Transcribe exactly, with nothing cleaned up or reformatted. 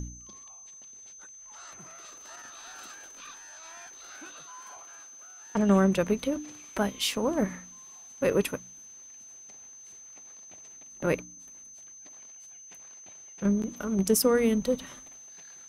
I don't know where I'm jumping to, but sure. Wait, which way? Wait. I'm, I'm disoriented.